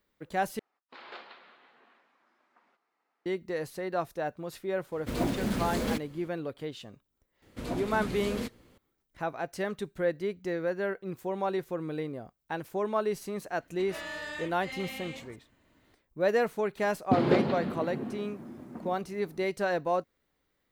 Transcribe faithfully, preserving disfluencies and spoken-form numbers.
Forecasting the state of the atmosphere for a future time and a given location. Human beings have attempted to predict the weather informally for millennia, and formally since at least the nineteenth century. Weather forecasts are made by collecting quantitative data about